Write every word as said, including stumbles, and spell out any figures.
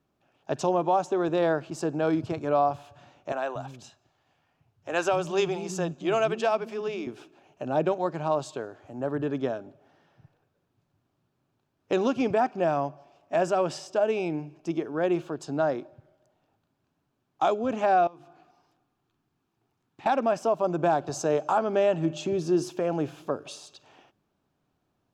I told my boss they were there. He said, no, you can't get off, and I left. And as I was leaving, he said, you don't have a job if you leave. And I don't work at Hollister, and never did again. And looking back now, as I was studying to get ready for tonight, I would have patted myself on the back to say, I'm a man who chooses family first.